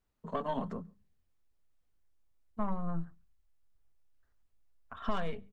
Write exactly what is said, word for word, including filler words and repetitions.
かなと。ああ、はい。